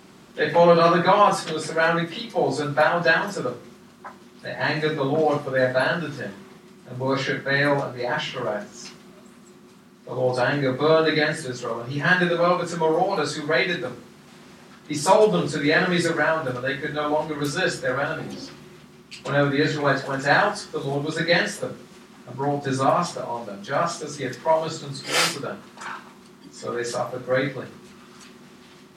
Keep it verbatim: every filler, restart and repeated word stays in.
They followed other gods from the surrounding peoples and bowed down to them. They angered the Lord, for they abandoned him and worshipped Baal and the Ashtoreths. The Lord's anger burned against Israel, and he handed them over to marauders who raided them. He sold them to the enemies around them, and they could no longer resist their enemies. Whenever the Israelites went out, the Lord was against them and brought disaster on them, just as he had promised and sworn to them. So they suffered greatly.